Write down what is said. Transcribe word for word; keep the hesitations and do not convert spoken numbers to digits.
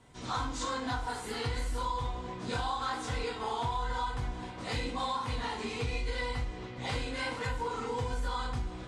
همچون نفس صبح یا قطره باران، ای ماه ندیده، ای مهر فروزان،